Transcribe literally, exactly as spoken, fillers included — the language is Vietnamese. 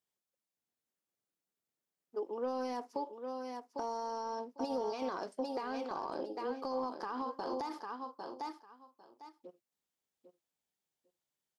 Đúng rồi à, Phúc. Đúng rồi à, Phúc. Ờ, mình cũng nghe nói Phúc đang có nhu cầu học cao học vấn ta. Cao học vấn ta.